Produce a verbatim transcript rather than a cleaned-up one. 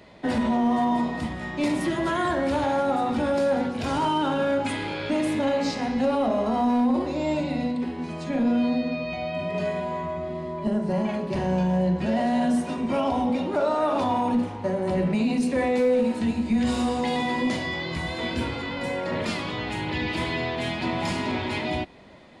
Into my lover's arms, this much I know is true. That God bless the broken road that led me straight to you.